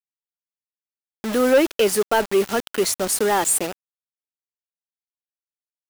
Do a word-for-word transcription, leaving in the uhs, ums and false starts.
দূৰৈত এজোপা বৃহৎ কৃষ্ণচূড়া আছে।